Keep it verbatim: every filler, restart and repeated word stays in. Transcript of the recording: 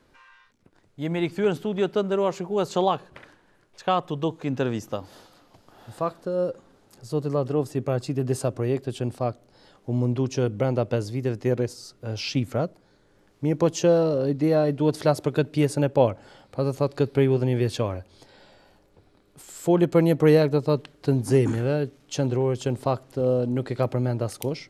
Jemi rikthyer në studio të nderuar shikues Çollak. Çka tu duk intervista? Në fakt, zoti Lladrovci paraqiti disa projekte që në fakt u mundu që brenda pesë viteve të rres shifrat. Mirë po që ideja i duhet flas për këtë pjesën e parë, pra të thotë këtë periudhën një vjeçare. Foli për një projekt të thotë të nxemjeve qendrore që në fakt nuk e ka përmend askush.